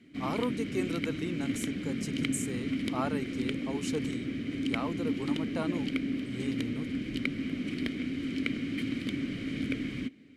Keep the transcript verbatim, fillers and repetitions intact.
ಆರೋಗ್ಯ ಕೇಂದ್ರದಲ್ಲಿ ನಂಗ್ ಸಿಕ್ಕ ಚಿಕಿತ್ಸೆ, ಆರೈಕೆ, ಔಷಧಿ ಯಾವ್ದರ ಗುಣಮಟ್ಟನೂ ಏನೇನೋ